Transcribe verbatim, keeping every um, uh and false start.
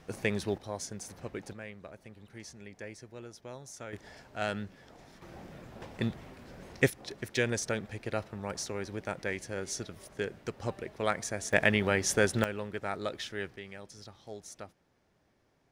things will pass into the public domain, but I think increasingly data will as well. So um, in, if if journalists don't pick it up and write stories with that data, sort of the, the public will access it anyway, so there's no longer that luxury of being able to sort of hold stuff